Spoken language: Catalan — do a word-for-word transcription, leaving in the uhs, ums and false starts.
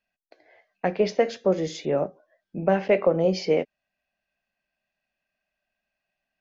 Aquesta exposició va fer conèixer